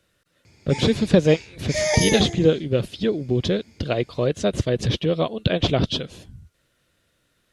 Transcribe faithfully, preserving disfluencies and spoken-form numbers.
Beim Schiffe versenken verfügt jeder Spieler über vier U-Boote, drei Kreuzer, zwei Zerstörer und ein Schlachtschiff.